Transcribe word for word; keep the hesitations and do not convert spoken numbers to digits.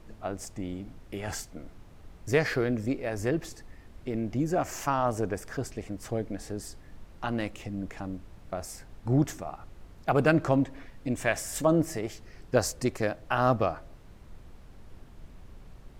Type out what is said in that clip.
als die Ersten. Sehr schön, wie er selbst in dieser Phase des christlichen Zeugnisses anerkennen kann, was gut war. Aber dann kommt in Vers zwanzig das dicke Aber.